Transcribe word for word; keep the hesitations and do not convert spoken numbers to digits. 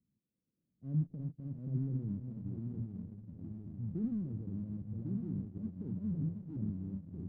Abi taraftan aralıyorum. Benim nazarımda mesela.